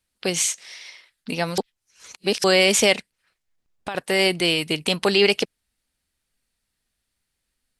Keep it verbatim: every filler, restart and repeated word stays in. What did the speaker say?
pues, digamos, puede ser parte de- de- del tiempo libre que